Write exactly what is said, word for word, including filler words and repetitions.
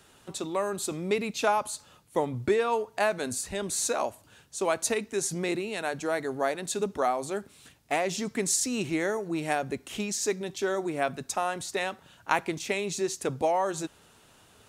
to learn some MIDI chops from Bill Evans himself. So I take this MIDI and I drag it right into the browser. As you can see here, we have the key signature, we have the timestamp. I can change this to bars.